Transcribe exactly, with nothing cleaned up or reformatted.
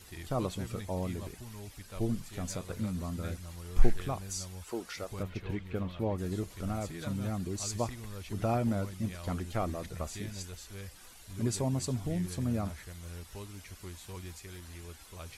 kallas hon för alibi. Hon kan sätta invandrare på plats, fortsätta förtrycka de svaga grupperna som är ändå är svart och därmed inte kan bli kallad rasist. Men det är sådana som hon som egentligen